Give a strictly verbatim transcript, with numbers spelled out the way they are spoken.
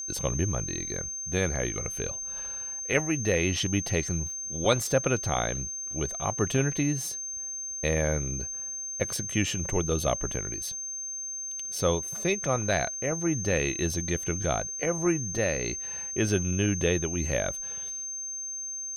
it's going to be Monday again. Then how are you going to feel? Every day should be taken one step at a time with opportunities and execution toward those opportunities. So think on that. Every day is a gift of God. Every day is a new day that we have.